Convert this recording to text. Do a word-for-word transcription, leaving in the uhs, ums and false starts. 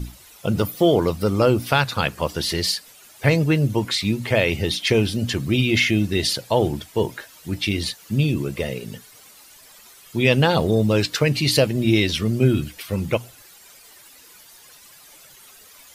and the fall of the low-fat hypothesis, Penguin Books U K has chosen to reissue this old book, which is new again. We are now almost twenty-seven years removed from Doctor